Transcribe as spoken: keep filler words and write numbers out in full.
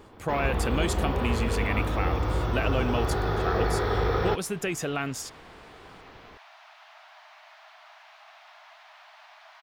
Prior to most companies using any cloud, let alone multiple clouds, what was the data landscape?